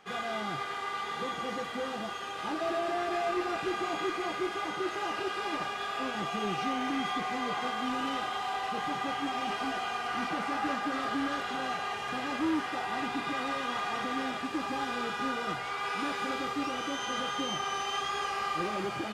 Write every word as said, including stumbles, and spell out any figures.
Bonne trajectoire. Allez, allez, allez, allez, il va plus fort, plus fort, plus fort, plus fort, plus fort. Oh, c'est joli ce que fait le Fred Millonnet. C'est parfaitement réussi. Il peut se dire que la boulette, ça va vite à l'extérieur, à donner un petit écart pour mettre le bateau dans la bonne trajectoire. Et voilà, le